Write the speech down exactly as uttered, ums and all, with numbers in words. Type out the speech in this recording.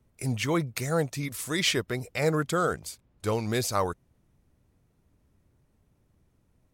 enjoy guaranteed free shipping and returns. Don't miss our